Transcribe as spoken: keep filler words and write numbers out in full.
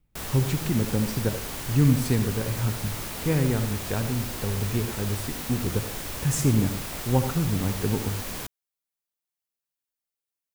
ꯍꯧꯖꯤꯛꯀꯤ ꯃꯇꯝꯁꯤꯗ ꯌꯨꯝ ꯁꯦꯝꯕꯗ ꯑꯩꯍꯥꯛꯅ ꯀꯌꯥ ꯌꯥꯝꯅ ꯆꯥꯗꯤꯡ ꯇꯧꯕꯒꯦ ꯍꯥꯏꯕꯁꯤ ꯎꯕꯗ ꯇꯁꯦꯡꯅ ꯋꯥꯈꯜ ꯅꯨꯡꯉꯥꯏꯇꯕ ꯑꯣꯏ ꯫